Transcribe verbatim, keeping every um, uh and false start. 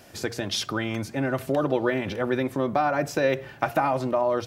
six inch screens in an affordable range, everything from about, I'd say, one thousand dollars